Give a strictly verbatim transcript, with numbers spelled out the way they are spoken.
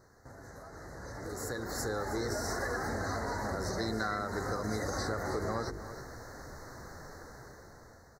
סלף סרוויס, אז רינה וכרמית עכשיו קונות.